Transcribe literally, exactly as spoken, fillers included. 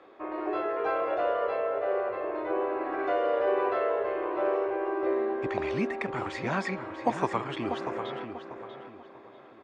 Επιμελείται και παρουσιάζει ο Θοδωρός Λούστος.